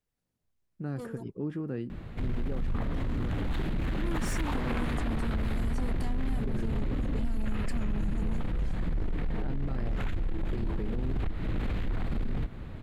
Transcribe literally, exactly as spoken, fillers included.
那可以，欧洲的那个药厂瑞士的药厂长还是丹麦不是有厉害的药厂吗？丹麦北北欧